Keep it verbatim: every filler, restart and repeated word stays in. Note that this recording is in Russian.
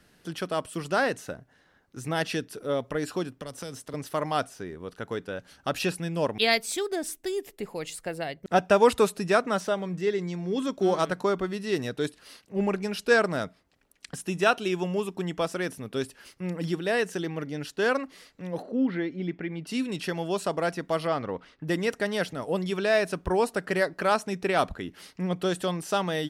Если что-то обсуждается, значит, происходит процесс трансформации, вот какой-то общественной нормы. И отсюда стыд, ты хочешь сказать? От того, что стыдят на самом деле не музыку, mm-hmm. а такое поведение. То есть у Моргенштерна стыдят ли его музыку непосредственно? То есть является ли Моргенштерн хуже или примитивнее, чем его собратья по жанру? Да нет, конечно, он является просто кря- красной тряпкой. Ну, то есть он самая